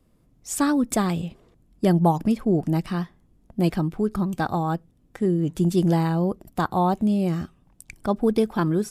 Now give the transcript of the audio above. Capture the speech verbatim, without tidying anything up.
เศร้าใจอย่างบอกไม่ถูกนะคะในคำพูดของตาออสคือจริงๆแล้วตาออสเนี่ยก็พูดด้วยความรู้